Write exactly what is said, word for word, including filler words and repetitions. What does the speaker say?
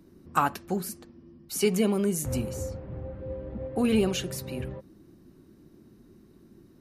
Ад пуст, все демоны здесь. Уильям Шекспир.